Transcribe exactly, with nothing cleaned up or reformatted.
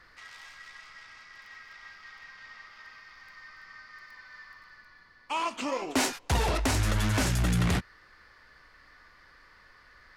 Our crew.